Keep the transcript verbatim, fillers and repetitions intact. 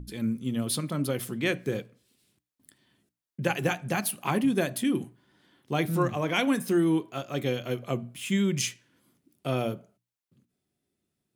And, you know, sometimes I forget that that, that that's, I do that too. Like for, mm. like I went through a, like a, a, a huge, uh,